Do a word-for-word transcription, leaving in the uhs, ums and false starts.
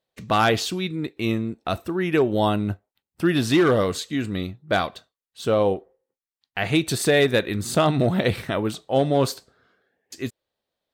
by Sweden in a three to one, three to zero, excuse me, bout. So I hate to say that in some way I was almost, it's